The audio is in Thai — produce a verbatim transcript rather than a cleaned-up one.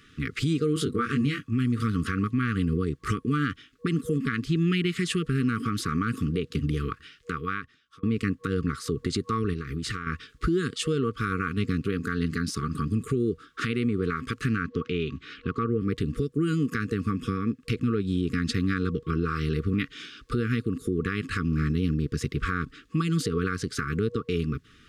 เนี่ยพี่ก็รู้สึกว่าอันเนี้ยมันมีความสำคัญมากๆเลยนะเว้ยเพราะว่าเป็นโครงการที่ไม่ได้แค่ช่วยพัฒนาความสามารถของเด็กอย่างเดียวอะแต่ว่าเขามีการเติมหลักสูตรดิจิทัลหลายๆวิชาเพื่อช่วยลดภาระในการเตรียมการเรียนการสอนของคุณครูให้ได้มีเวลาพัฒนาตัวเองแล้วก็รวมไปถึงพวกเรื่องการเตรียมความพร้อมเทคโนโลยีการใช้งานระบบออนไลน์อะไรพวกเนี้ยเพื่อให้คุณครูได้ทำงานได้อย่างมีประสิทธิภาพไม่ต้องเสียเวลาศึกษาด้วยตัวเองแบบ